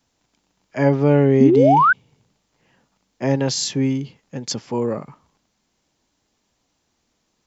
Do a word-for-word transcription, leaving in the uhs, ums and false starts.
Eveready, Anna Sui and Sephora